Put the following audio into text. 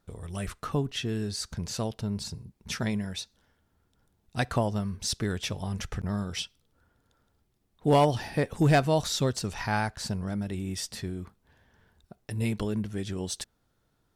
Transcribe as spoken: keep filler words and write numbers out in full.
or life coaches, consultants, and trainers. I call them spiritual entrepreneurs, who all ha- who have all sorts of hacks and remedies to enable individuals to